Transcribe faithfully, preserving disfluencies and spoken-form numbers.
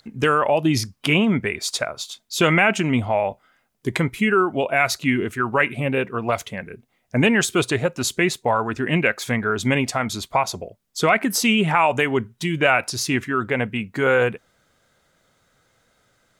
there are all these game-based tests. So imagine, Michal, the computer will ask you if you're right-handed or left-handed. And then you're supposed to hit the space bar with your index finger as many times as possible. So I could see how they would do that to see if you're going to be good.